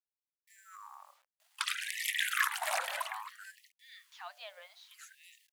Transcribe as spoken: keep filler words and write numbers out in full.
条件允许。